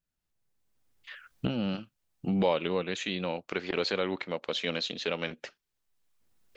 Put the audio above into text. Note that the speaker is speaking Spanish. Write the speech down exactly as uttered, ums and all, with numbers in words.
Mm, vale, vale, sí, no, prefiero hacer algo que me apasione, sinceramente.